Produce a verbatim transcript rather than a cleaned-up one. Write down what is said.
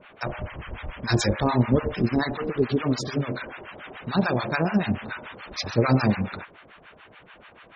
あ、なぜパンを持っていないことで議論するのか、まだわからないのか、悟らないのか。